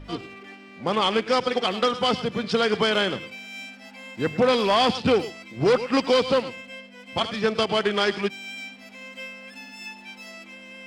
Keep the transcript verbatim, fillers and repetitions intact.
మన అనకాపల్లికి ఒక under pass తెప్పించలేకపోయారు ఆయన. ఎప్పుడో లాస్ట్ ఓట్ల కోసం భారతీయ జనతా పార్టీ నాయకులు